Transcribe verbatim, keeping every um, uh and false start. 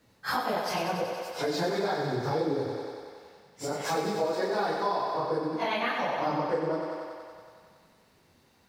เข้าไปรับใช้ระบบใครใช้ไม่ได้ถึงท้ายเรือใครที่พอใช้ได้ก็มาเป็นอะไรนะมาเป็น